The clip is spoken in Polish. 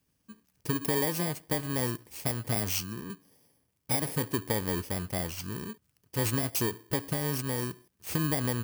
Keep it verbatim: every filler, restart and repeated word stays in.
tylko leżą w pewnej fantazji, archetypowej fantazji, to znaczy potężnej, fundamentalnej